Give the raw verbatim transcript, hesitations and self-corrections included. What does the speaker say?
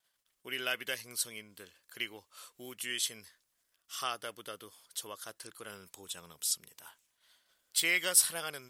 우리 라비다 행성인들 그리고 우주의 신 하다보다도 저와 같을 거라는 보장은 없습니다. 제가 사랑하는